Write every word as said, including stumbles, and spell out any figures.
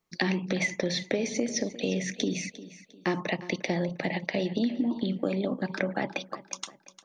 Alpestos peces sobre esquís. Ha practicado paracaidismo y vuelo acrobático.